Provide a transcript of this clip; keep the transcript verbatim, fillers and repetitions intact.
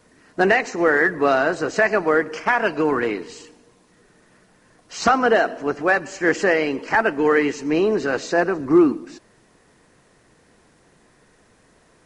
The next word was, the second word, categories. Sum it up with Webster saying categories means a set of groups.